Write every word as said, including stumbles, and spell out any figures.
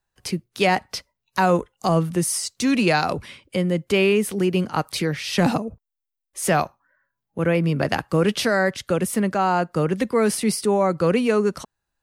to get out of the studio in the days leading up to your show. So what do I mean by that? Go to church, go to synagogue, go to the grocery store, go to yoga class,